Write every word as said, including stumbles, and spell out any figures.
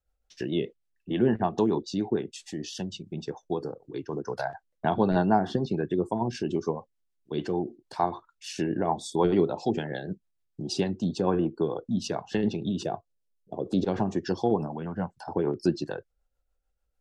职业，理论上都有机会去申请并且获得维州的州待。然后呢，那申请的这个方式就是说，维州它是让所有的候选人，你先递交一个意向，申请意向，然后递交上去之后呢，维州政府它会有自己的